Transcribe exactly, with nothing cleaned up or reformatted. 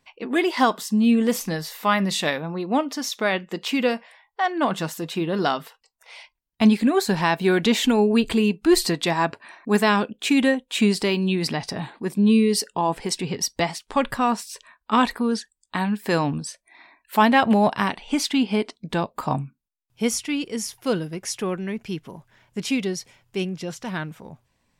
It really helps new listeners find the show, and we want to spread the Tudor, and not just the Tudor, love. And you can also have your additional weekly booster jab with our Tudor Tuesday newsletter, with news of History Hit's best podcasts, articles, and films. Find out more at history hit dot com. History is full of extraordinary people, the Tudors being just a handful.